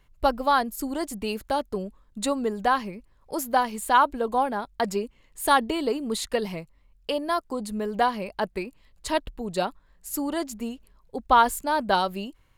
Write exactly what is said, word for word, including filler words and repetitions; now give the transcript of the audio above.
ਭਗਵਾਨ ਸੂਰਜ ਦੇਵਤਾ ਤੋਂ ਜੋ ਮਿਲਦਾ ਹੈ, ਉਸ ਦਾ ਹਿਸਾਬ ਲਗਾਉਣਾ ਅਜੇ ਸਾਡੇ ਲਈ ਮੁਸ਼ਕਿਲ ਹੈ, ਇੰਨਾ ਕੁੱਝ ਮਿਲਦਾ ਹੈ ਅਤੇ ਛਠ ਪੂਜਾ, ਸੂਰਜ ਦੀ ਉਪਾਸਨਾ ਦਾ ਵੀ